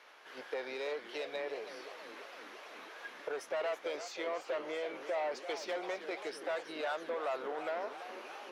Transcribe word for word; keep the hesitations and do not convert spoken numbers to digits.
y te diré quién eres. Prestar atención también, especialmente que está guiando la luna,